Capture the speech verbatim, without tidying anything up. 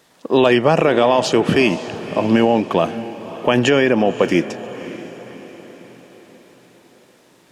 La hi va regalar el seu fill, el meu oncle, quan jo era molt petit.